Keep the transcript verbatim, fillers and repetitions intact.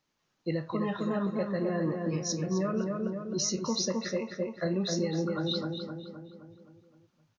est la première femme catalane et espagnole qui s'est consacrée à l'océanographie.